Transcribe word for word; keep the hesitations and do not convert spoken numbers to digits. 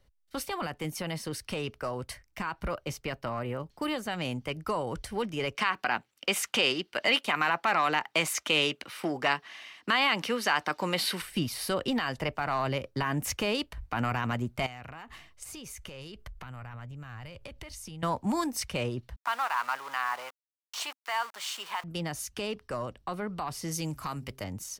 Spostiamo l'attenzione su scapegoat, capro espiatorio. Curiosamente, goat vuol dire capra. Escape richiama la parola escape, fuga, ma è anche usata come suffisso in altre parole: landscape, panorama di terra, seascape, panorama di mare, e persino moonscape, panorama lunare. She felt she had been a scapegoat of her boss's incompetence.